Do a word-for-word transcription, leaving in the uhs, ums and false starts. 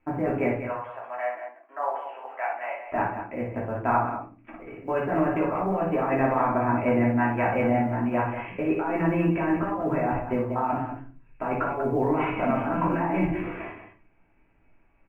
on selkeästi ollut semmoinen noususuhdanne, että, että tota, voi sanoa, että joka vuosi aina vaan vähän enemmän ja enemmän ja ei aina niinkään kauheasti vaan, tai kauhulla, sanotaanko näin.